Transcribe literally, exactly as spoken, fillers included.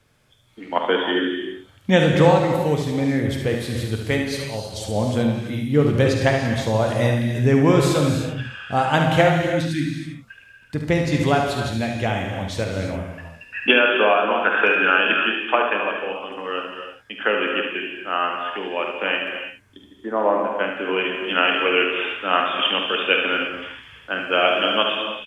in my first year. Now, the driving force in many respects is the defence of the Swans, and you're the best tackling side, and there were some uh, uncharacteristic defensive lapses in that game on Saturday night. Yeah, that's right. Like I said, you know, if you play teams like Hawthorn, who are an incredibly gifted, um, skill-wide team, if you're not on defensively, you know, whether it's uh, switching on for a second and, and uh, you know, not just